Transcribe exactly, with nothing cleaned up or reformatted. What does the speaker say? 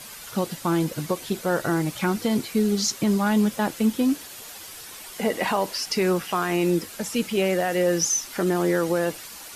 difficult to find a bookkeeper or an accountant who's in line with that thinking? It helps to find a C P A that is familiar with